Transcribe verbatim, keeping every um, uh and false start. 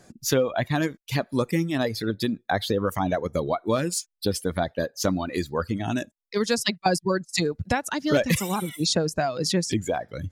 So I kind of kept looking and I sort of didn't actually ever find out what the what was, just the fact that someone is working on it. They were just like buzzword soup. That's, I feel right. like that's a lot of these shows though. It's just exactly